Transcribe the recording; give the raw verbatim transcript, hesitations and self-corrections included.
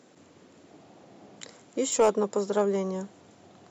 еще одно поздравление